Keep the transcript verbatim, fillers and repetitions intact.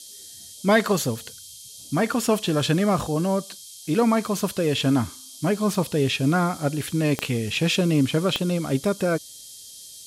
מייקרוסופט. מייקרוסופט של השנים האחרונות היא לא מייקרוסופט הישנה. מייקרוסופט הישנה עד לפני כשש שנים, שבע שנים, הייתה